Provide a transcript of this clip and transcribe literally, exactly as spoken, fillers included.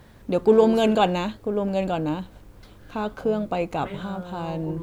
เดี๋ยวกูรวมเงินก่อนนะกูรวมเงินก่อนนะค่าเครื่องไปกลับ ห้าพัน